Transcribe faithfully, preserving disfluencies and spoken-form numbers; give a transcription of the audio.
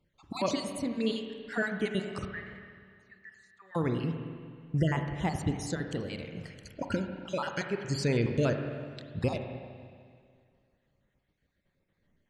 which well, is to me her giving credit to the story that has been circulating. Okay, I get what you're saying, but that